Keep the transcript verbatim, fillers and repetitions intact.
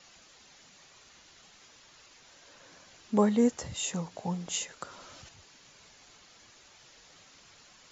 балет щелкунчик